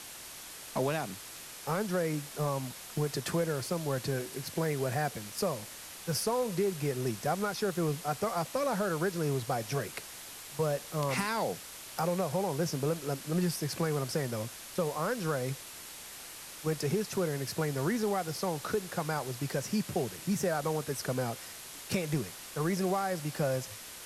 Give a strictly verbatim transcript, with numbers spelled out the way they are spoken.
Oh, what happened? Andre um, went to Twitter or somewhere to explain what happened. So the song did get leaked. I'm not sure if it was. I thought I thought I heard originally it was by Drake, but um, how? I don't know. Hold on, listen. But let, let, let me just explain what I'm saying though. So Andre went to his Twitter and explained the reason why the song couldn't come out was because he pulled it. He said, "I don't want this to come out. Can't do it." The reason why is because